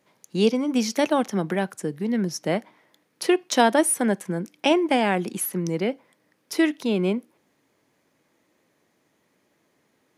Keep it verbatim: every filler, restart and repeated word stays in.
yerini dijital ortama bıraktığı günümüzde Türk çağdaş sanatının en değerli isimleri Türkiye'nin